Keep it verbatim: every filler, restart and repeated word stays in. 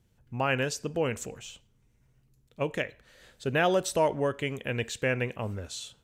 minus the buoyant force. Okay, so now let's start working and expanding on this.